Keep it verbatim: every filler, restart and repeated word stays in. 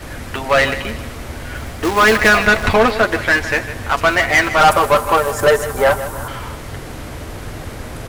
Do while की। Do while के अंदर थोड़ा सा डिफरेंस है, अपन ने एन बराबर वन को इनिशियलाइज किया